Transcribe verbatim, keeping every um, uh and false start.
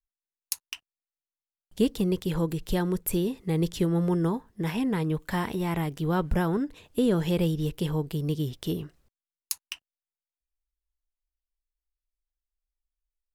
Gĩkĩ nĩ kĩhonge kĩa mũtĩ na nĩ kĩũmũ mũno na hena nyoka ya rangi wa brown ĩyohereirie kĩhonge-inĩ gĩkĩ.